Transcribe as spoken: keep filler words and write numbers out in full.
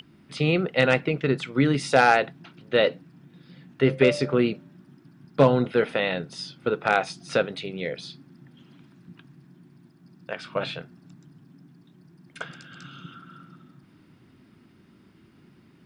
team, and I think that it's really sad that they've basically boned their fans for the past seventeen years. Next question.